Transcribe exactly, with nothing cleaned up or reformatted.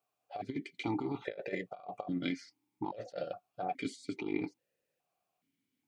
Hefyd, llongyfarchiadau a barnwydd, mordd a gystadleuaeth.